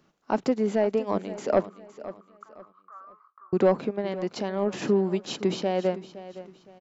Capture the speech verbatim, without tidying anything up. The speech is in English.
After deciding on its ob- document and the channel through which to share them.